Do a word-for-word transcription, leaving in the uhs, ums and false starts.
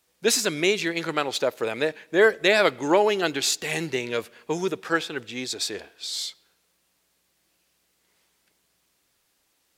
This is a major incremental step for them. They, they're, they have a growing understanding of who the person of Jesus is.